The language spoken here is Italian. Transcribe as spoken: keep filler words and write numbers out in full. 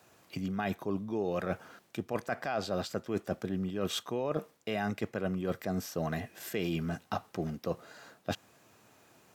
e di Michael Gore, che porta a casa la statuetta per il miglior score e anche per la miglior canzone, Fame appunto.